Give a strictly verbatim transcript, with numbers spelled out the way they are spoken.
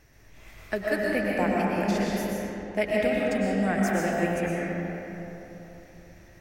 A good thing about English is that you don't have to memorize where the things are.